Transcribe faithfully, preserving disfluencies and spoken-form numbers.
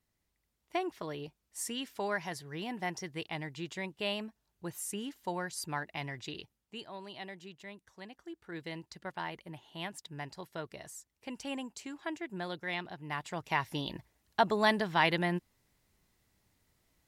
Thankfully, C four has reinvented the energy drink game with C four Smart Energy, the only energy drink clinically proven to provide enhanced mental focus, containing two hundred milligrams of natural caffeine, a blend of vitamins,